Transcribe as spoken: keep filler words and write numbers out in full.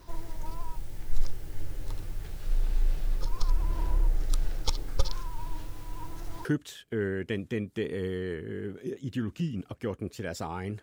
købt øh, den, den, den, øh, ideologien og gjort den til deres egen.